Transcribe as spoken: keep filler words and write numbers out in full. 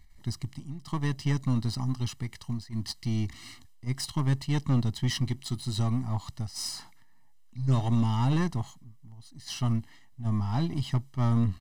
Es gibt die Introvertierten und das andere Spektrum sind die Extrovertierten und dazwischen gibt es sozusagen auch das Normale. Doch was ist schon normal? Ich habe ähm,